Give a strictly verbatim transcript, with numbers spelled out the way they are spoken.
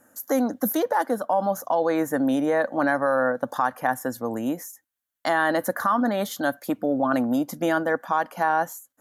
thing, the feedback is almost always immediate whenever the podcast is released. And it's a combination of people wanting me to be on their podcast,